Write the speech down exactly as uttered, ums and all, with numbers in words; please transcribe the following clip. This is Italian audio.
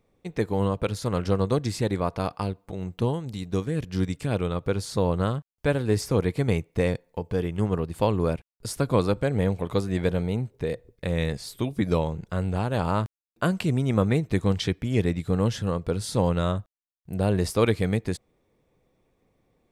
come una persona al giorno d'oggi sia arrivata al punto di dover giudicare una persona per le storie che mette o per il numero di follower. Sta cosa per me è un qualcosa di veramente eh, stupido, andare a anche minimamente concepire di conoscere una persona dalle storie che mette